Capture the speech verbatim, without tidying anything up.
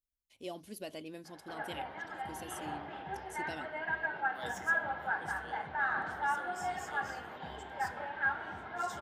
Et en plus, bah, tu as les mêmes centres d'intérêt. Je trouve que ça, c'est c'est pas mal. Ouais, c'est ça. Moi, je ferais, je ferais ça aussi, c'est, c'est vraiment, je pense, euh, c'est